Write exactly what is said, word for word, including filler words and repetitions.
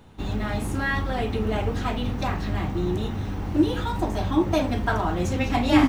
nice มากเลยดูแลลูกค้าดีทุกอย่างขนาดนี้นี่วันนี้ห้องสงสัยห้องเต็มกันตลอดเลยใช่ไหมคะเนี่ย